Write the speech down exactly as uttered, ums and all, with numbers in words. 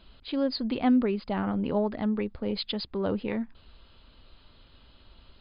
She lives with the Embrys down on the old Embry place just below here.